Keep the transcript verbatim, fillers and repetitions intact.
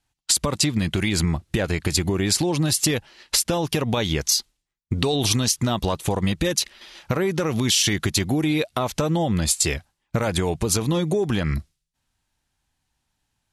Спортивный туризм пятой категории сложности, сталкер-боец. Должность на платформе пять, рейдер высшей категории автономности, радиопозывной «Гоблин».